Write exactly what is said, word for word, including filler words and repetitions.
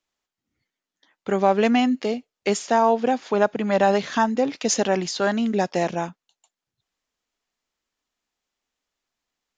Probablemente, esta obra fue la primera de Händel que se realizó en Inglaterra.